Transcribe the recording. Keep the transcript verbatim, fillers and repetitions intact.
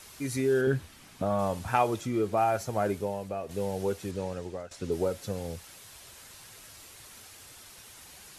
easier? Um, how would you advise somebody going about doing what you're doing in regards to the webtoon?